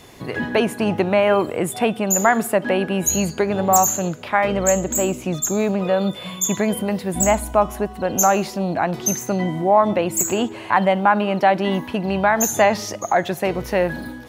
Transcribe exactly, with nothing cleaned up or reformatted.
Basically, the male is taking the marmoset babies, he's bringing them off and carrying them around the place, he's grooming them, he brings them into his nest box with him at night and, and keeps them warm basically. And then Mammy and Daddy Pygmy Marmoset are just able to